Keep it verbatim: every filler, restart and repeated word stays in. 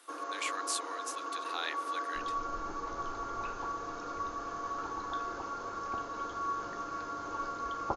Their short swords lifted high flickered.